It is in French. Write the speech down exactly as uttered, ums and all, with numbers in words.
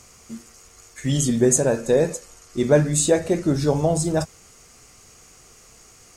Puis il baissa la tête et balbutia quelques jurements inarticulés.